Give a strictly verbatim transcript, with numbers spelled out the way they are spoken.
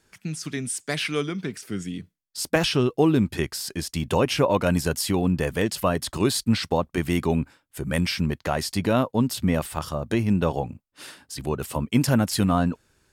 zu den Special Olympics für Sie. Special Olympics ist die deutsche Organisation der weltweit größten Sportbewegung für Menschen mit geistiger und mehrfacher Behinderung. Sie wurde vom internationalen